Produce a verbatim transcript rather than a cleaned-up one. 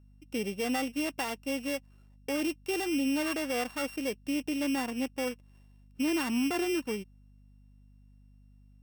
തിരികെ നൽകിയ പാക്കേജ് ഒരിക്കലും നിങ്ങളുടെ വെയർഹൌസിൽ എത്തിയിട്ടില്ലെന്ന് അറിഞ്ഞപ്പോൾ ഞാൻ അമ്പരന്നുപോയി.